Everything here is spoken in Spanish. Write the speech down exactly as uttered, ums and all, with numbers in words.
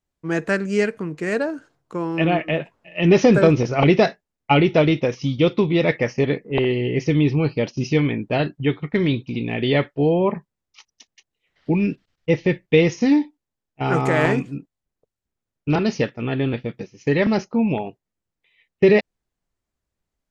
Metal Gear, ¿con qué era? Era, Con... era- en ese Metal- entonces, ahorita, ahorita, ahorita, si yo tuviera que hacer eh, ese mismo ejercicio mental, yo creo que me inclinaría por un F P S. Ok. ah, no, no es cierto, no haría un F P S. Sería más como